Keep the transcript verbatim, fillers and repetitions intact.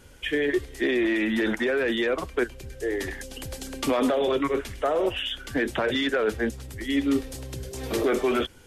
Eh, y el día de ayer pues eh, no han dado buenos resultados. Está ahí la defensa civil, los cuerpos de